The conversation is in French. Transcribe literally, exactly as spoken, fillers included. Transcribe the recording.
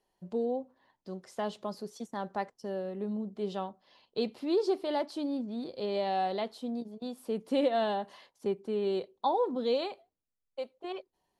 beau. Donc ça, je pense aussi, ça impacte euh, le mood des gens. Et puis, j'ai fait la Tunisie. Et euh, la Tunisie, c'était euh, c'était ambré. C'était